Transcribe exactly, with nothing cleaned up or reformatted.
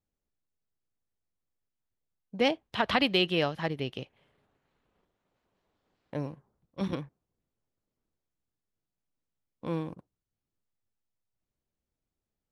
네? 다, 다리 네 개요. 다리 네 개. 응. 응. 응.